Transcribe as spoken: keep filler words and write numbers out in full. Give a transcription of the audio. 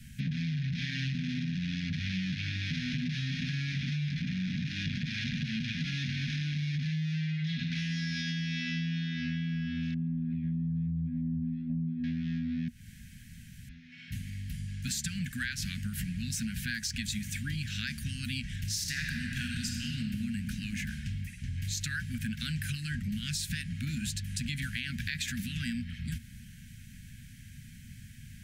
The Stoned Grasshopper from Wilson Effects gives you three high-quality, stackable pedals all in one enclosure. Start with an uncolored MOSFET boost to give your amp extra volume, or